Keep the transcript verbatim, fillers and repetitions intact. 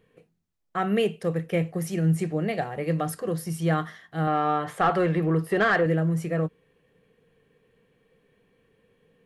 Ammetto, perché è così, non si può negare, che Vasco Rossi sia eh, stato il rivoluzionario della musica rock.